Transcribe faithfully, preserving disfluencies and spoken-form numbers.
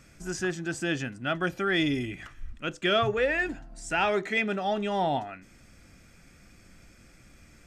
Decision decisions. Number three. Let's go with sour cream and onion.